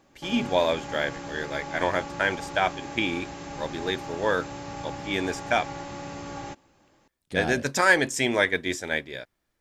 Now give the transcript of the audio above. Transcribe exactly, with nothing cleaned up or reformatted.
peed while I was driving, where you're like, I don't have time to stop and pee, or I'll be late for work, I'll pee in this cup. At, at the time, it seemed like a decent idea.